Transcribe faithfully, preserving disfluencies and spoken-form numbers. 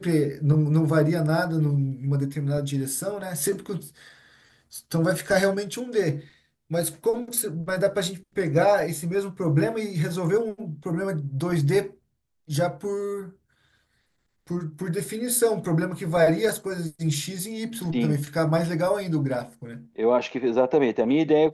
não, não varia nada numa determinada direção, né? Sempre que, então vai ficar realmente um D. Mas como que se- vai dar para a gente pegar esse mesmo problema e resolver um problema dois D já por, por, por definição, um problema que varia as coisas em X e Y também, Sim, ficar mais legal ainda o gráfico, né? eu acho que exatamente. A minha ideia